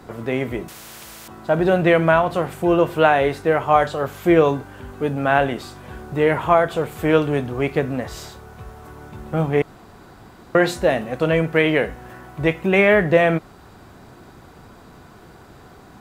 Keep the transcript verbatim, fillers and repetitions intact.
of David. Sabi doon, their mouths are full of lies, their hearts are filled with malice. Their hearts are filled with wickedness. Okay. Verse ten, ito na yung prayer. Declare them